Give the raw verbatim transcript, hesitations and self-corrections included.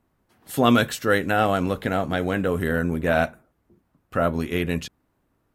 flummoxed right now. I'm looking out my window here and we got probably eight inches